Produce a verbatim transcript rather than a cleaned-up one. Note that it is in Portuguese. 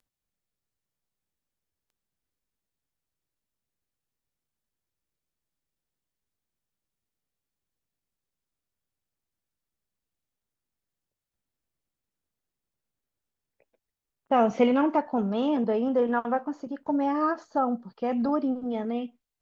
Então, se ele não está comendo ainda, ele não vai conseguir comer a ração, porque é durinha, né?